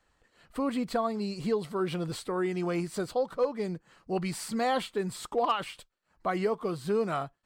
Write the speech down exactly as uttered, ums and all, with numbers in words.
Fuji telling the heels version of the story anyway. He says Hulk Hogan will be smashed and squashed by Yokozuna.